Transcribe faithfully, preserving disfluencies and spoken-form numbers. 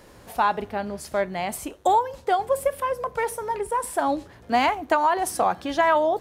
A fábrica nos fornece, ou então você faz uma personalização, né? Então, olha só, aqui já é outro